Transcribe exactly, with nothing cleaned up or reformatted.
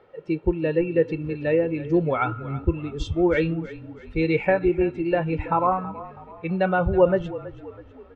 كل ليلة من ليالي الجمعة من كل أسبوع في رحاب بيت الله الحرام إنما هو مجد